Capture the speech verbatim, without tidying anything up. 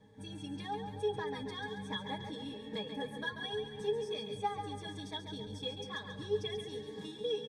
进行中，金发男装、乔丹体育、美特斯邦威精选夏季秋季商品全场一折起，一律